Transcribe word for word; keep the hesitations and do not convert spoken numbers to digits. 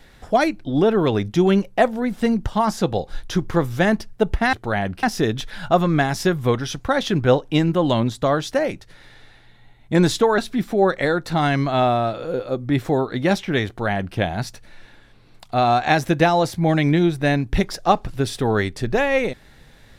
quite literally doing everything possible to prevent the passage of a massive voter suppression bill in the Lone Star State. In the story just before airtime, uh, before yesterday's broadcast, uh, as the Dallas Morning News then picks up the story today,